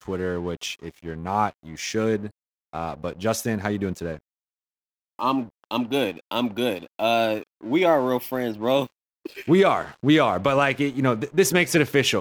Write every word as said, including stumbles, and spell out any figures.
Twitter, which if you're not, you should. Uh, but Justin, how you doing today? I'm I'm good. I'm good. Uh, we are real friends, bro. We are. We are. But like, it, you know, th- this makes it official.